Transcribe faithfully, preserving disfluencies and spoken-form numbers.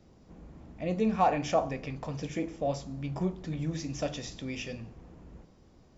Anything hard and sharp that can concentrate force would be good to use in such a situation